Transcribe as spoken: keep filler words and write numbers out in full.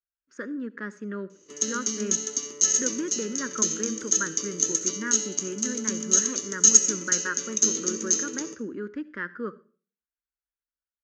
dẫn như casino, slot game. Được biết đến là cổng game thuộc bản quyền của Việt Nam, vì thế nơi này hứa hẹn là môi trường bài bạc quen thuộc đối với các bet thủ yêu thích cá cược.